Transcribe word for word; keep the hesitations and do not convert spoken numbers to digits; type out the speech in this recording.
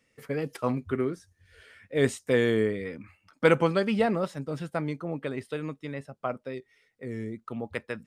fue de Tom Cruise. Este, pero pues no hay villanos, entonces también como que la historia no tiene esa parte, eh, como que te